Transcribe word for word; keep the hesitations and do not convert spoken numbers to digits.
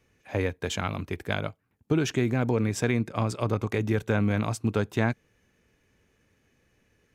helyettes államtitkára. Pölöskei Gáborné szerint az adatok egyértelműen azt mutatják,